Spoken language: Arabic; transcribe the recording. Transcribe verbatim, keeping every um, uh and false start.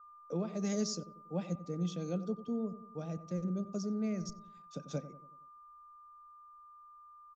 واحد هيسرق، واحد تاني شغال دكتور، واحد تاني بينقذ الناس. ف... ف...